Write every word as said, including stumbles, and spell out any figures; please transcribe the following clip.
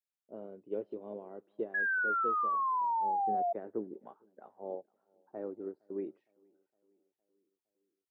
嗯，比较喜欢玩 P S PlayStation，然后现在 P S 五嘛，然后还有就是 Switch。